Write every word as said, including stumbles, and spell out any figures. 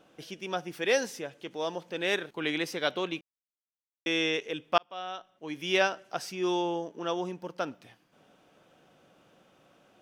legítimas diferencias que podamos tener con la Iglesia Católica, eh, el Papa hoy día ha sido una voz importante.